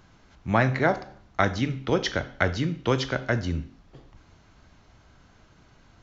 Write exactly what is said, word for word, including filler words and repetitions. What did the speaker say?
майнкрафт один точка один точка один